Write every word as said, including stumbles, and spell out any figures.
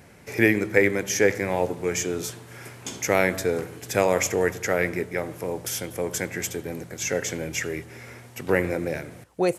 hitting the pavement, shaking all the bushes, trying to, to tell our story, to try and get young folks and folks interested in the construction industry to bring them in. With